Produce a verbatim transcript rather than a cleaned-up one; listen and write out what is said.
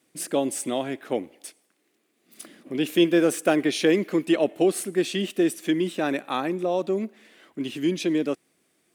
ganz nahe kommt. Und ich finde, das ist ein Geschenk und die Apostelgeschichte ist für mich eine Einladung und ich wünsche mir, dass